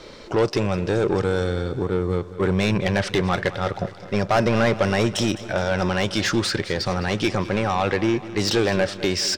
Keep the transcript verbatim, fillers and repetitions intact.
Clothing வந்து ஒரு ஒரு ஒரு மெயின் என்எஃப்டி மார்க்கெட்டாக இருக்கும். நீங்கள் பார்த்தீங்கன்னா இப்போ நைக்கி நம்ம நைக்கி ஷூஸ் இருக்குது. ஸோ அந்த Nike company already digital NFTs